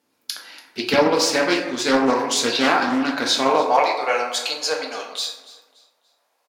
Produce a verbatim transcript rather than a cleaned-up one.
Piqueu la ceba i poseu-la a rossejar en una cassola amb oli durant uns quinze minuts.